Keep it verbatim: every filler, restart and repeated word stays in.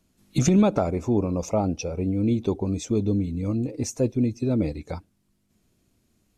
I firmatari furono Francia, Regno Unito con i suoi Dominion e Stati Uniti d'America.